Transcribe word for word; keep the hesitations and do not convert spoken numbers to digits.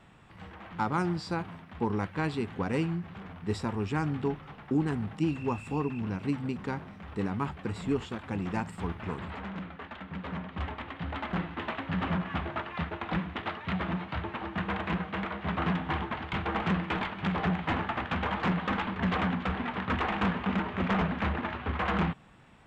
Avanza por la calle Cuareim desarrollando una antigua fórmula rítmica de la más preciosa calidad folclórica.